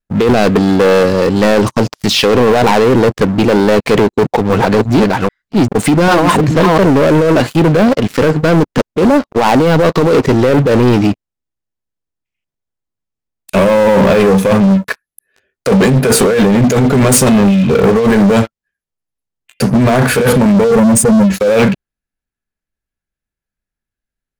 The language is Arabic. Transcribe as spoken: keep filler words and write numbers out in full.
بيلعب ال- اللي هي خلطة الشاورما بقى العادية، اللي هي التتبيلة اللي هي كاري وكركم والحاجات دي. وفي بقى واحدة ثالثة اللي هو اللي هو الأخير ده، الفراخ بقى متبلة وعليها بقى طبقة اللي هي البانيه دي. اه ايوه فاهمك. طب انت سؤال، يعني انت ممكن مثلا الراجل ده تكون معاك فراخ من بره مثلا من الفراخ